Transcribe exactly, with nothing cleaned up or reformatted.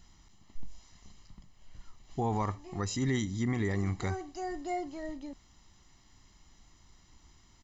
Повар Василий Емельяненко.